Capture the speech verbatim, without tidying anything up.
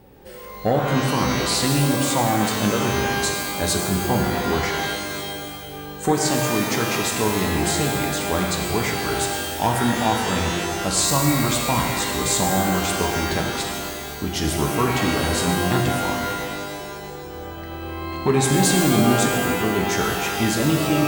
All confirm the singing of songs and other hymns as a component of worship. fourth century church historian Eusebius writes of worshipers often offering a sung response to a psalm or spoken text, which is referred to as an antiphon. What is missing in the music of the early church is any hint